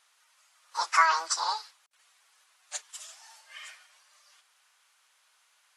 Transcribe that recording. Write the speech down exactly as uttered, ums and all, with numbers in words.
You going to?